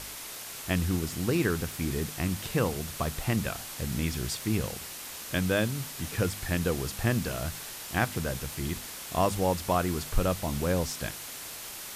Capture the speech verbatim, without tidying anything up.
and who was later defeated and killed by Penda at Mazer's Field. And then, because Penda was Penda, after that defeat, Oswald's body was put up on Whalestone.